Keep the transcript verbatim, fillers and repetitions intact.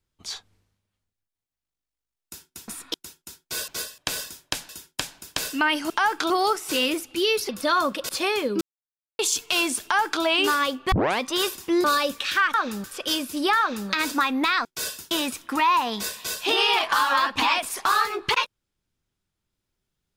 My ugly horse is beautiful. Dog too. Fish is ugly. My bird is blue. My cat is young. And my mouse is grey. Here are our pets on Pet.